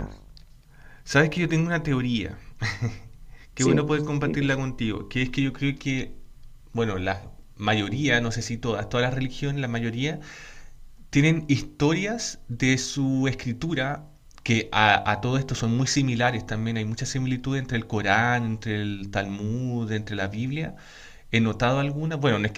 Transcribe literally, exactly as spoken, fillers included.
Sabes que yo tengo una teoría. Qué bueno Sí, poder compartirla contigo. Que es que yo creo que, bueno, la mayoría, no sé si todas, todas las religiones, la mayoría, tienen historias de su escritura que a, a todo esto son muy similares también. Hay mucha similitud entre el Corán, entre el Talmud, entre la Biblia. He notado algunas, bueno, no es